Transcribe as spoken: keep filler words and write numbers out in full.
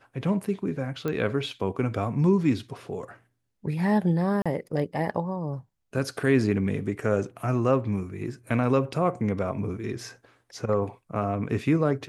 I don't think we've actually ever spoken about movies before. We have not, like at all. That's crazy to me because I love movies and I love talking about movies. So, um, if you like